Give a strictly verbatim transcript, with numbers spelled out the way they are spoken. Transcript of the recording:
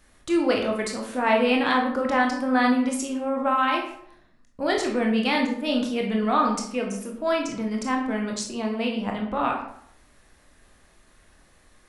Do wait over till Friday, and I will go down to the landing to see her arrive." Winterbourne began to think he had been wrong to feel disappointed in the temper in which the young lady had embarked.